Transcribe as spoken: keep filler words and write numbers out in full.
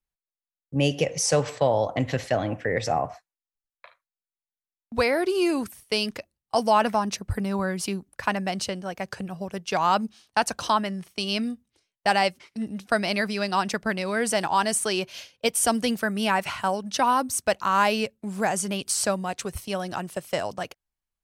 make it so full and fulfilling for yourself. Where do you think a lot of entrepreneurs, you kind of mentioned like I couldn't hold a job. That's a common theme that I've from interviewing entrepreneurs. And honestly, it's something for me. I've held jobs, but I resonate so much with feeling unfulfilled. Like